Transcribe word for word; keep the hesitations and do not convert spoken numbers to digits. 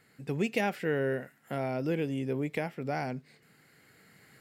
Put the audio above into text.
the week after, uh, literally the week after that,